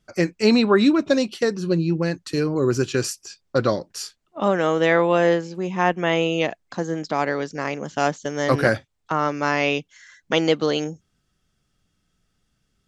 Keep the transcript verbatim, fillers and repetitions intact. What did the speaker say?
And Amy, were you with any kids when you went too, or was it just adults? Oh no, there was we had my cousin's daughter was nine with us, and then Okay. um my my nibbling